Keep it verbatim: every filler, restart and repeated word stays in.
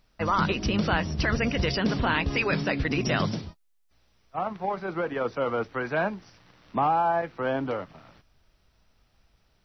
Law. eighteen plus. Terms and conditions apply. See website for details. Armed Forces Radio Service presents My Friend Irma.